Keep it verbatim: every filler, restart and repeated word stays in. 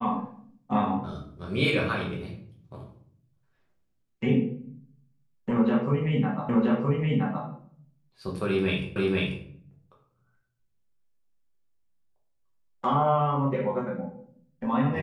ああ。うん。まあ、見える範囲でね。この、えでもじゃあ鳥メインなんだ。でもじゃあ鳥メインなんだ。そう、鳥メイン、鳥メイン。あー、待って、分かったかも。でマヨネ